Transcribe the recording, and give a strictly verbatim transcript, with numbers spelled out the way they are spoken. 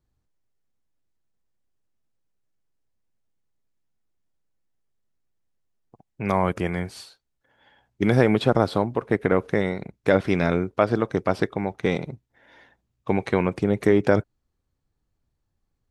No, tienes, tienes ahí mucha razón porque creo que, que al final, pase lo que pase, como que, como que uno tiene que evitar